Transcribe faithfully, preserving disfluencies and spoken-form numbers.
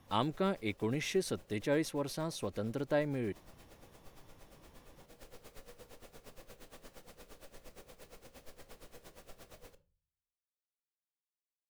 आमकां एकुणीसशें सत्तेचाळीस वर्सा स्वतंत्रताय मेळ्ळी.